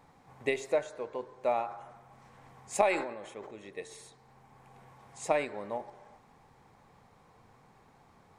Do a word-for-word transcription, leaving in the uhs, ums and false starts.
弟子たちととった最後の食事です。最後の